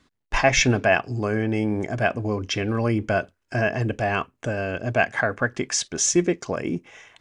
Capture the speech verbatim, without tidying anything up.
passion about learning about the world generally, but uh, and about the about chiropractic specifically.